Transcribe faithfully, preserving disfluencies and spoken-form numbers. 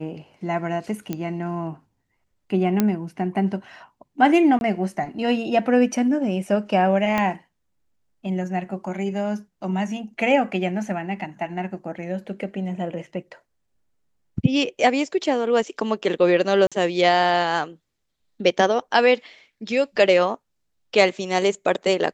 eh, la verdad es que ya no que ya no me gustan tanto. Más bien no me gustan. Y oye, y aprovechando de eso, que ahora en los narcocorridos, o más bien creo que ya no se van a cantar narcocorridos, ¿tú qué opinas al respecto? Sí, había escuchado algo así como que el gobierno los había vetado. A ver, yo creo que al final es parte de la